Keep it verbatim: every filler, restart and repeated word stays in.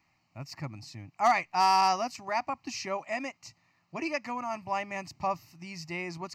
That's coming soon. All right, uh, let's wrap up the show. Emmett, what do you got going on Blind Man's Puff these days? What's